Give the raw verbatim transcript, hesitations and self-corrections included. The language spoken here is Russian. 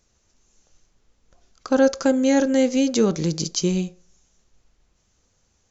короткомерные видео для детей